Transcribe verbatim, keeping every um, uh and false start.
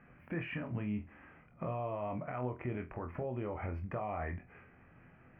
efficiently um, allocated portfolio has died.